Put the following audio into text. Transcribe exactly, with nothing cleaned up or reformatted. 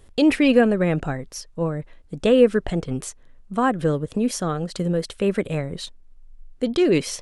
Intrigue on the Ramparts, or The Day of Repentance, vaudeville with new songs to the most favorite airs. The Deuce,